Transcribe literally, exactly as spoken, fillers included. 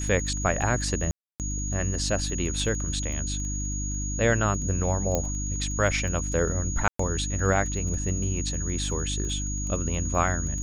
fixed by accident and necessity of circumstance. They are not the normal expression of their own powers interacting with the needs and resources of the environment.